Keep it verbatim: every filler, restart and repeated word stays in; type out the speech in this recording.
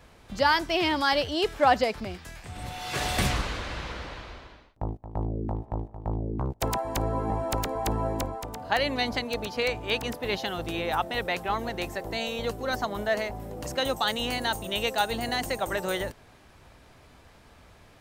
जानते हैं हमारे ई प्रोजेक्ट में। हर इन्वेंशन के पीछे एक इंस्पिरेशन होती है। आप मेरे बैकग्राउंड में देख सकते हैं, ये जो पूरा समुंदर है, इसका जो पानी है ना पीने के काबिल है ना इससे कपड़े धोए जा